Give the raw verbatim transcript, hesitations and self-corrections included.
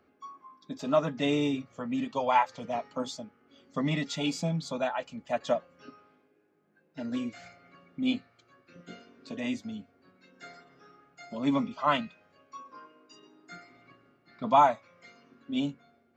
It's another day for me to go after that person, for me to chase him so that I can catch up and leave me, today's me. We'll leave him behind. Goodbye, me.